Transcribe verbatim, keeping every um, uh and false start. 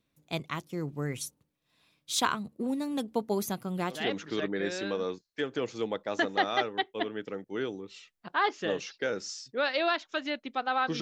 and at your worst. Siya ang unang nagpo-post ng congratulations. Temos que dormir em cima das... Temos de fazer uma casa na árvore para dormir tranquilos. Achas? Não esquece. Eu, eu acho que fazia tipo, andava a